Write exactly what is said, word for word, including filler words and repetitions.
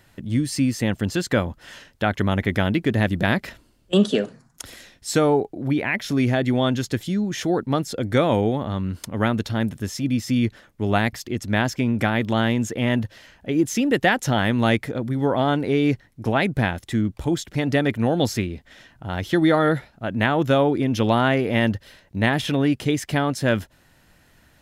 at U C San Francisco. Doctor Monica Gandhi, good to have you back. Thank you. So we actually had you on just a few short months ago, um, around the time that the C D C relaxed its masking guidelines. And it seemed at that time like we were on a glide path to post-pandemic normalcy. Uh, here we are uh, now, though, in July, and nationally, case counts have